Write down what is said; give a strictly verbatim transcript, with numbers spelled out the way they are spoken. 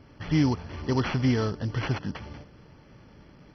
Few, they were severe and persistent.